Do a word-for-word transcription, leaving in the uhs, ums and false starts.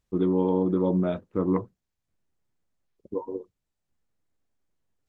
devo, devo ammetterlo.